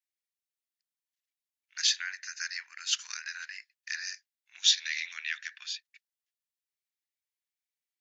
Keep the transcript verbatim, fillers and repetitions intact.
Nazionalitateari buruzko galderari ere muzin egingo nioke pozik.